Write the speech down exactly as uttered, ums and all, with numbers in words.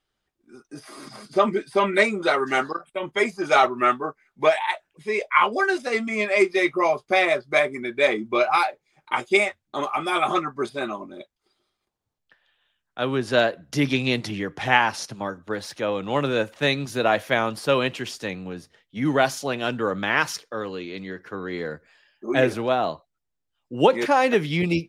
some some names I remember, some faces I remember. But I, see, I want to say me and A J crossed paths back in the day, but I I can't. I'm, I'm not one hundred percent on that. I was uh, digging into your past, Mark Briscoe, and one of the things that I found so interesting was you wrestling under a mask early in your career oh, yeah. as well. What yeah. kind of unique